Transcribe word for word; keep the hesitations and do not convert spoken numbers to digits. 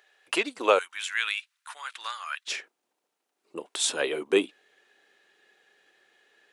The Giddy Globe is really quite large, not to say obese.